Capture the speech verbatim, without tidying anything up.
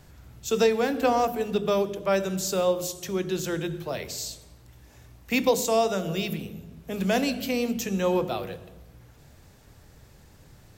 So they went off in the boat by themselves to a deserted place. People saw them leaving, and many came to know about it.